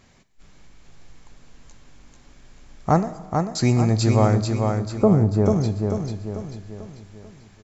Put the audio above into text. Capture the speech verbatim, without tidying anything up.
Она, она, сыне надевают, что мне делать?